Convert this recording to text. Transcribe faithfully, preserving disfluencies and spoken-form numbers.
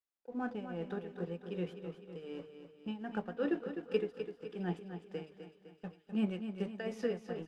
ここまで努力できる人って、ね、なんかやっぱ努力できる人できない人って、やっぱね、で絶対数やっぱり